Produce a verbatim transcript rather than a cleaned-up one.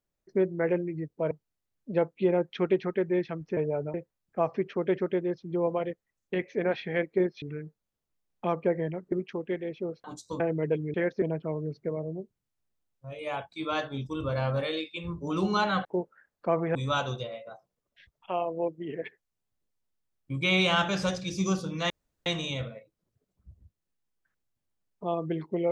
में मेडल नहीं जीत पा रहे, जबकि है ना छोटे छोटे देश हमसे ज्यादा, काफी छोटे छोटे देश जो हमारे एक है ना शहर के चिल्ड्रन। आप क्या कहना कि भी छोटे देश है कुछ तो उसका मेडल मिले, शेयर से कहना चाहोगे उसके बारे में? भाई आपकी बात बिल्कुल बराबर है, लेकिन बोलूंगा ना को काफी। विवाद हो जाएगा। हाँ वो भी है। क्योंकि यहाँ पे सच किसी को सुनना ही नहीं है भाई। हाँ बिल्कुल।